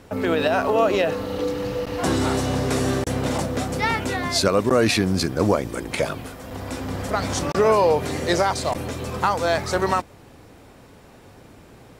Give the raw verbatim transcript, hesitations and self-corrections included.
Happy with that, weren't you? Celebrations in the Wainman camp. Frank's drove his ass off out there, so every man